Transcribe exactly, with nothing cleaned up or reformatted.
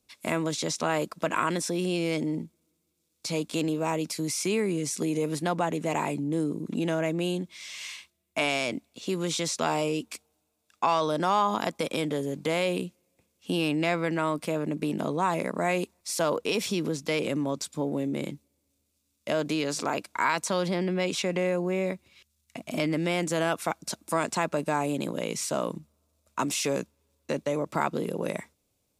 and was just like, but honestly, he didn't take anybody too seriously. There was nobody that I knew, you know what I mean? And he was just like, all in all, at the end of the day, he ain't never known Kevin to be no liar, right? So if he was dating multiple women, L D is like, I told him to make sure they're aware. And the man's an up front type of guy anyway, so I'm sure that they were probably aware.